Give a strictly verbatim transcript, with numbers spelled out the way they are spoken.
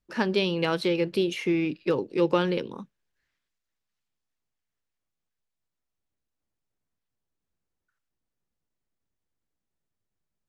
看电影了解一个地区有有关联吗？